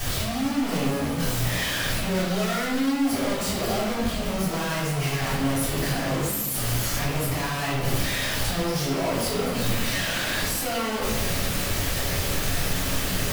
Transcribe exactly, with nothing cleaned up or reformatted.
Your learnings or to other people's lives and happiness because I guess God told you all to. So